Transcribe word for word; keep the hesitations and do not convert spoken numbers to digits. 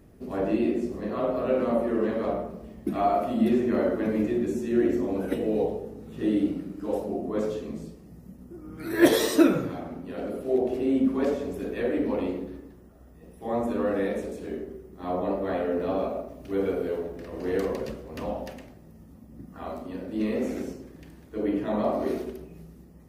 Ideas. I mean, I, I don't know if you remember uh, a few years ago when we did the series on the four key gospel questions. um, you know, the four key questions that everybody finds their own answer to, uh, one way or another, whether they're aware of it or not. Um, you know, the answers that we come up with